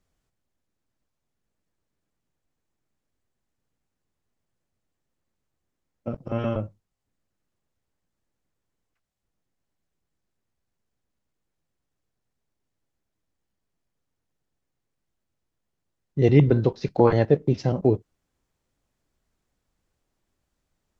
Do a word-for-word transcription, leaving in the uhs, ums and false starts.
Heeh. Jadi bentuk si kuahnya teh pisang ut.